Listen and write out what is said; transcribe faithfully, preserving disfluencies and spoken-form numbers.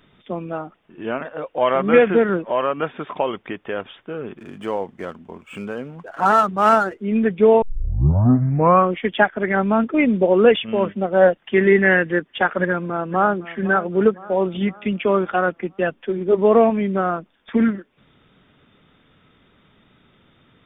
Sonda. Ya'ni orada siz orada siz qolib ketyapsiz-da, javobgar bo'lib, shundaymi? Ha, men endi javob men o'sha chaqirganman-ku, endi bolalar ish bor, shunaqa kelinglar deb chaqirganman. Men shunaqa bo'lib, hozir yettinchi oyga qarab ketyapti. Uyga bora olmayman. Pul